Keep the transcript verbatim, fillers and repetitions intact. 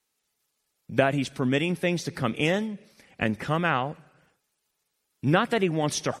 That he's permitting things to come in and come out. Not that he wants to